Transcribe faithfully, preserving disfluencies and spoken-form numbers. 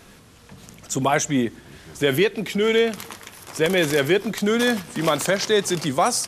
Zum Beispiel Serviettenknödel, Semmel-Serviettenknödel. Wie man feststellt, sind die was?